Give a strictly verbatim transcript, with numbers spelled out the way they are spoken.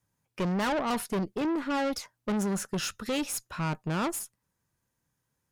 genau auf den Inhalt unseres Gesprächspartners